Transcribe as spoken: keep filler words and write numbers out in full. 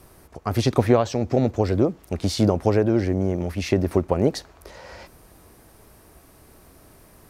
un fichier de configuration pour mon projet deux. Donc ici, dans projet deux, j'ai mis mon fichier default.nix.